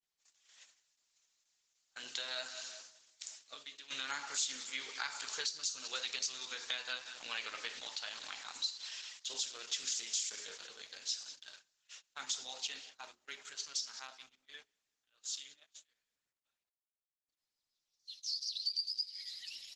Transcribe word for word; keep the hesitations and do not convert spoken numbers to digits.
And uh, I'll be doing an accuracy review after Christmas when the weather gets a little bit better and when I got a bit more time on my hands. It's also got a two-stage trigger, by the way, guys. And, uh, thanks for watching. Have a great Christmas and a happy New Year. And I'll see you next year.